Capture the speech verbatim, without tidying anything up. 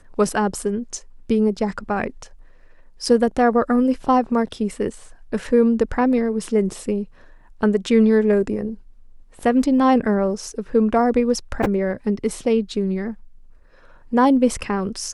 was absent, being a Jacobite, so that there were only five marquises, of whom the premier was Lindsay, and the junior Lothian, seventy-nine earls, of whom Derby was premier and Islay junior, nine viscounts,